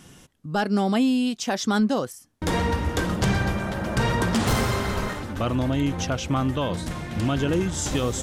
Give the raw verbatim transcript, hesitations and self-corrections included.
برنامه چشمانداز. برنامه چشمانداز، مجله سیاسی